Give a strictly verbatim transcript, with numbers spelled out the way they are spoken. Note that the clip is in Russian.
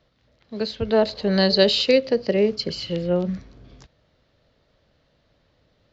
государственная защита третий сезон